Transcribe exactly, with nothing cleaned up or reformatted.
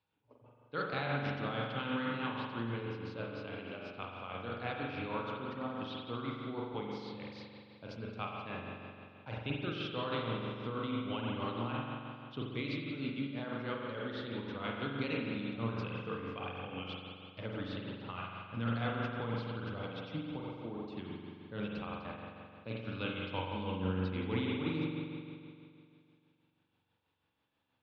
Their average drive time right now is three minutes and seven seconds, that's top five. Their average yards per drive is thirty-four point six, that's in the top ten. I think they're starting on the thirty-one yard line. So basically, if you average out every single drive, they're getting to the opponents at thirty-five almost every single time. And their average points per drive is two point four two. They're in the top ten. Thank you for letting me talk a little nerd to you. What do you, what do you